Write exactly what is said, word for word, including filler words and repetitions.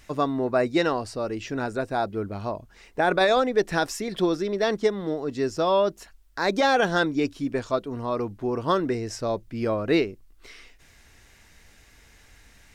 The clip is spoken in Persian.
و مبین آثار ایشون حضرت عبدالبها در بیانی به تفصیل توضیح میدن که معجزات اگر هم یکی بخواد اونها رو برهان به حساب بیاره،